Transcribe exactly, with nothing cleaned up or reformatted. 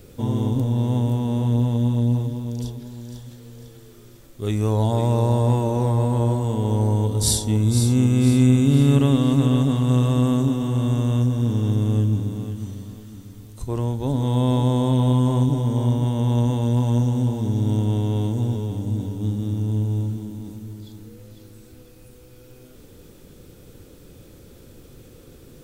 ويا أسيرا قربان